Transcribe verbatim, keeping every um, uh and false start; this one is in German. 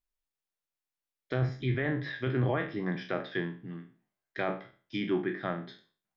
Das Event wird in Reutlingen stattfinden, gab Guido bekannt.